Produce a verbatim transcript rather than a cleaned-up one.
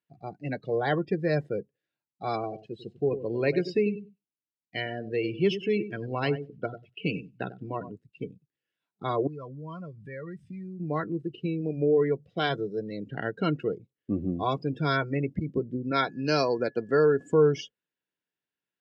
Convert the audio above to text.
uh, in a collaborative effort uh, to support the legacy and the history and life of Doctor King, Doctor Martin Luther King. Uh, we are one of very few Martin Luther King memorial plazas in the entire country. Mm-hmm. Oftentimes, many people do not know that the very first